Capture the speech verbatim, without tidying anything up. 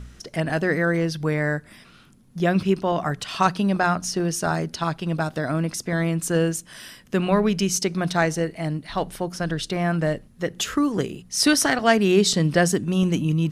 and other areas where young people are talking about suicide, talking about their own experiences, the more we destigmatize it and help folks understand that that truly suicidal ideation doesn't mean that you need